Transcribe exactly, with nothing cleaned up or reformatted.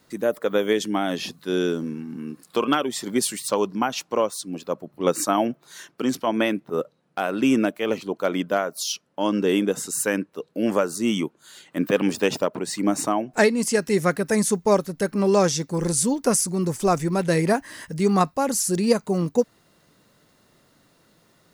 necessidade cada vez mais de tornar os serviços de saúde mais próximos da população, principalmente ali naquelas localidades onde ainda se sente um vazio em termos desta aproximação. A iniciativa, que tem suporte tecnológico, resulta, segundo Flávio Madeira, de uma parceria com